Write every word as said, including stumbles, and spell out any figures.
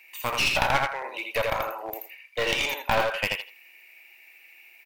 Von Starken liegt der Bahnhof Berlin-Albrecht.